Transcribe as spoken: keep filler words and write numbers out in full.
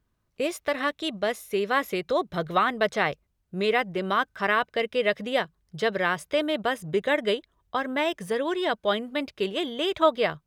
इस तरह की बस सेवा से तो भगवान बचाए! मेरा दिमाग खराब करके रख दिया जब रास्ते में बस बिगड़ गई और मैं एक ज़रूरी अपॉइंटमेंट के लिए लेट हो गया।